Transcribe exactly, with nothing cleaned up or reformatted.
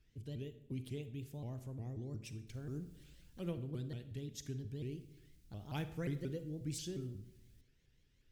If that it, we can't be far from our Lord's return. I don't know when that date's going to be. Uh, I pray that it will be soon.